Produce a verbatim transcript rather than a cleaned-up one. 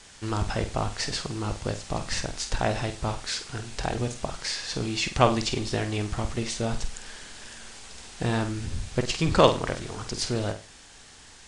map height box, this one map width box, that's tile height box and tile width box. So you should probably change their name properties to that. Um, but you can call them whatever you want, it's really